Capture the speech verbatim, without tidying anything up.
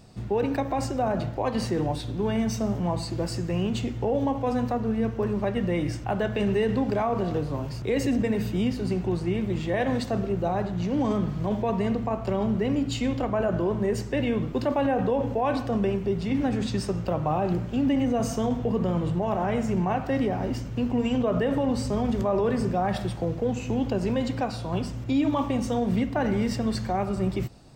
por incapacidade. Pode ser um auxílio-doença, um auxílio-acidente ou uma aposentadoria por invalidez, a depender do grau das lesões. Esses benefícios, inclusive, geram estabilidade de um ano, não podendo o patrão demitir o trabalhador nesse período. O trabalhador pode também pedir na Justiça do Trabalho indenização por danos morais e materiais, incluindo a devolução de valores gastos com consultas e medicações e uma pensão vitalícia nos casos em que